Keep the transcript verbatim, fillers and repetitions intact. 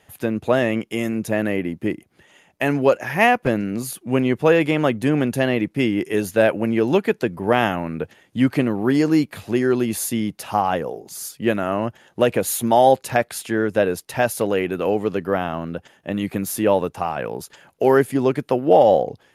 often playing in ten eighty p. And what happens when you play a game like Doom in ten eighty p is that when you look at the ground, you can really clearly see tiles, you know, like a small texture that is tessellated over the ground, and you can see all the tiles. Or if you look at the wall,